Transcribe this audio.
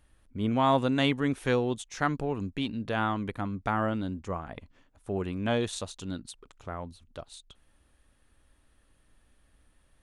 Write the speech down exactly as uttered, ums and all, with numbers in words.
Meanwhile, the neighbouring fields, trampled and beaten down, become barren and dry, affording no sustenance but clouds of dust.